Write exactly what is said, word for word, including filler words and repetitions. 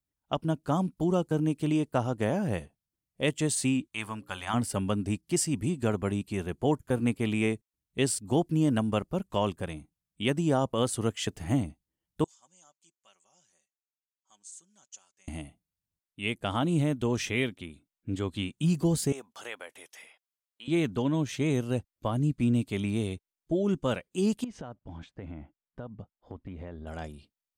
अपना काम पूरा करने के लिए कहा गया है। एचएससी एवं कल्याण संबंधी किसी भी गड़बड़ी की रिपोर्ट करने के लिए इस गोपनीय नंबर पर कॉल करें। यदि आप असुरक्षित हैं तो हमें आपकी परवाह है, हम सुनना चाहते हैं। ये कहानी है दो शेर की जो कि ईगो से भरे बैठे थे। ये दोनों शेर पानी पीने के लिए पूल पर एक ही साथ पहुंचते हैं, तब होती है लड़ाई।